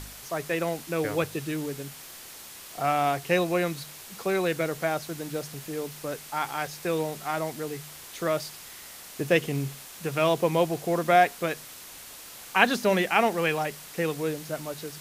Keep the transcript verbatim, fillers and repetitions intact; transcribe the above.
It's like they don't know yeah. what to do with him. Uh, Caleb Williams, clearly a better passer than Justin Fields, but I, I still don't, I don't really trust that they can develop a mobile quarterback. But I just don't, I don't really like Caleb Williams that much as,